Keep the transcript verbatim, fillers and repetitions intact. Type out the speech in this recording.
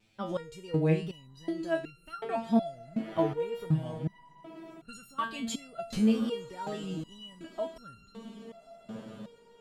went to the away games, and uh, they found a home away from home because they're flocking to a Canadian deli in Oakland.